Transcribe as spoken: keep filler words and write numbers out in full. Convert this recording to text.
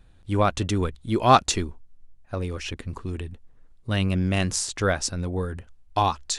You ought to do it. You ought to, Alyosha concluded, laying immense stress on the word ought.